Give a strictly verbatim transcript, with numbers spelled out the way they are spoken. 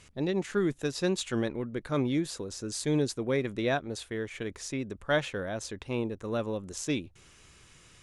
And in truth, this instrument would become useless as soon as the weight of the atmosphere should exceed the pressure ascertained at the level of the sea.